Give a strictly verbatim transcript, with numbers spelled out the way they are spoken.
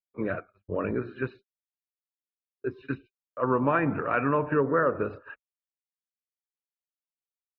looking at this morning is just, it's just a reminder. I don't know if you're aware of this.